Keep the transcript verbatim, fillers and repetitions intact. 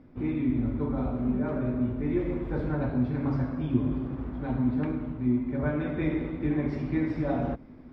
que nos toca liderar del Ministerio, esta es una de las comisiones más activas, es una comisión de, que realmente tiene una exigencia